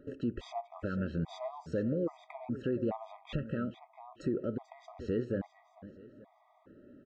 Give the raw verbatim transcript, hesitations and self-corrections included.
fifty percent Amazon. So more through the checkout to other services and